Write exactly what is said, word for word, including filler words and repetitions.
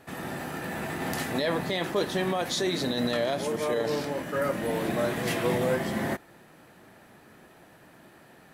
Never can put too much season in there, that's for sure. A little more crab boil, you might need a little extra.